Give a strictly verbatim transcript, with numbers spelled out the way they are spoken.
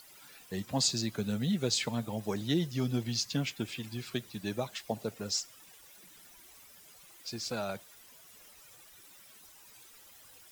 Et il prend ses économies, il va sur un grand voilier, il dit au novice, tiens, je te file du fric, tu débarques, je prends ta place. C'est ça.